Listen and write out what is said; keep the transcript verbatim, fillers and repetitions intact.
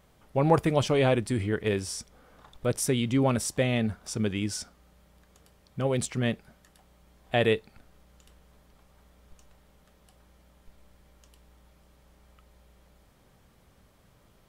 One more thing I'll show you how to do here is, let's say you do want to span some of these. No instrument, edit.